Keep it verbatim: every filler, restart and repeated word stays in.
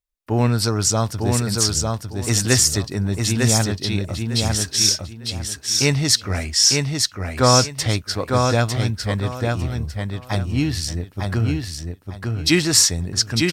born as a result of born this as a result of this is listed in the genealogy, in the genealogy of, of Jesus. In His grace, in His grace, God takes what God the devil intended, devil intended, and uses it for good. Uses it for good. Judah's sin is completely